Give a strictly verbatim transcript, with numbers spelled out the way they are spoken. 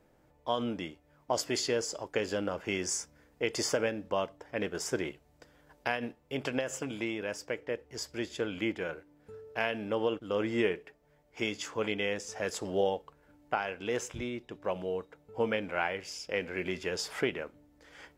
on the auspicious occasion of his eighty-seventh birth anniversary. An internationally respected spiritual leader and Nobel laureate, His Holiness has worked tirelessly to promote human rights and religious freedom.